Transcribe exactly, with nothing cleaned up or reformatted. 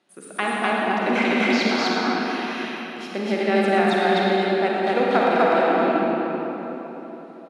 Es ist einfach ein Geschmack. Ich bin hier wieder sehr zum Beispiel bei der Klopapier.